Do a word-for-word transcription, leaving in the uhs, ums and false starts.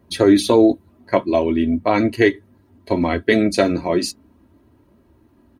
脆酥及榴槤班戟同埋冰鎮海鮮